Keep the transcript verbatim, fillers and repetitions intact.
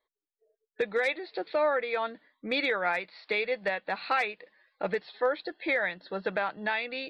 The greatest authority on meteorites stated that the height of its first appearance was about ninety